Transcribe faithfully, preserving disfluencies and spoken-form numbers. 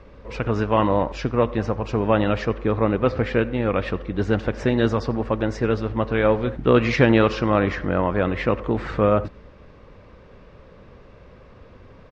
Przekazywano trzykrotnie zapotrzebowanie na środki ochrony bezpośredniej oraz środki dezynfekcyjne z zasobów Agencji Rezerw Materiałowych. Do dzisiaj nie otrzymaliśmy omawianych środków.